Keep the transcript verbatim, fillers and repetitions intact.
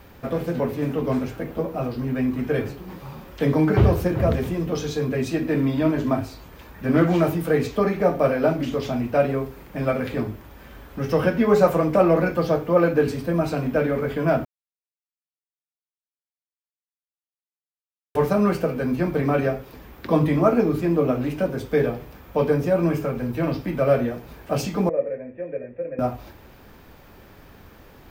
catorce por ciento con respecto a dos mil veintitrés. En concreto, cerca de ciento sesenta y siete millones más. De nuevo, una cifra histórica para el ámbito sanitario en la región. Nuestro objetivo es afrontar los retos actuales del sistema sanitario regional. Reforzar nuestra atención primaria, continuar reduciendo las listas de espera, potenciar nuestra atención hospitalaria, así como la prevención de la enfermedad